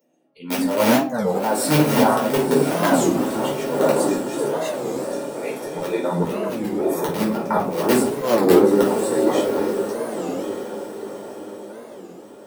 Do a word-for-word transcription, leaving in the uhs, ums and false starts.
میتوانند در تاثیر محدود محصولات کشاورزی احتمال اعلام عفونی و امراض مورد افزایش